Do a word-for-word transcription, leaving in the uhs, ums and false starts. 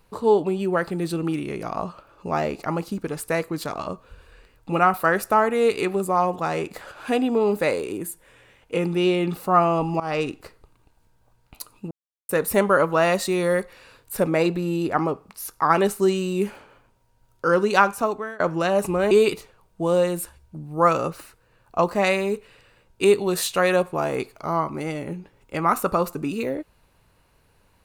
Cool when you work in digital media, y'all. Like, I'm gonna keep it a stack with y'all. When I first started, it was all like honeymoon phase. And then from like September of last year to maybe, I'm a, honestly, early October of last month, it was rough. Okay? It was straight up like, oh man, am I supposed to be here?